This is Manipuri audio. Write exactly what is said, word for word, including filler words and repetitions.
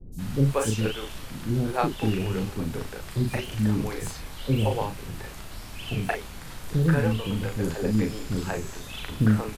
बसहरू लाखों मोडम ꯍꯨꯟꯗꯣꯛꯇ ꯑꯩ ꯊꯃꯣꯏ ꯑꯁꯤ ꯑꯋꯥꯕꯗ ꯊꯜꯂꯤ ꯑꯩ ꯀꯔꯝꯕ ꯃꯇꯝꯗ ꯍꯜꯂꯛꯀꯅꯤ ꯍꯥꯏꯕꯗꯨ ꯈꯪꯗꯦ